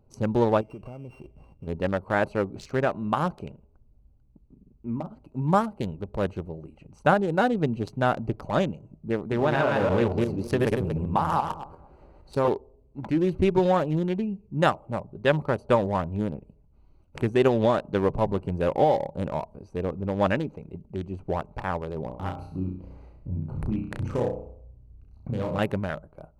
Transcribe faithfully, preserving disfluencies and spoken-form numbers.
symbol of white supremacy. The Democrats are straight up mocking, mock, mocking the Pledge of Allegiance. Not, not even just not declining. They, they went out of their way to specifically mock. So, do these people want unity? No, no. The Democrats don't want unity because they don't want the Republicans at all in office. They don't. They don't want anything. They, they just want power. They want absolute and complete control. They don't like America.